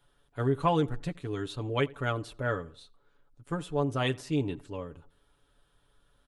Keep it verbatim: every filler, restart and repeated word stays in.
I recall in particular some white-crowned sparrows, the first ones I had seen in Florida.